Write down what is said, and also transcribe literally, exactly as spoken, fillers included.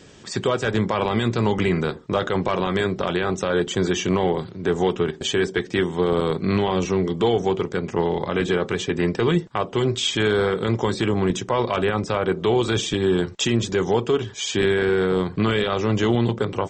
Situația din Parlament în oglindă. Dacă în Parlament Alianța are cincizeci și nouă de voturi și respectiv nu ajung două voturi pentru alegerea președintelui, atunci în Consiliul Municipal Alianța are douăzeci și cinci de voturi și noi ajunge unul pentru a